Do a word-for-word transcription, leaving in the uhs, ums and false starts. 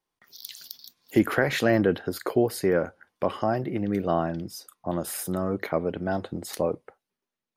He crash-landed his Corsair behind enemy lines on a snow-covered mountain slope.